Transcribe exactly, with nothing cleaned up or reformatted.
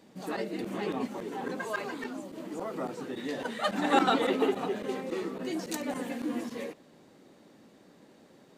Your eyebrows a bit, yeah. Didn't you know that was a good picture?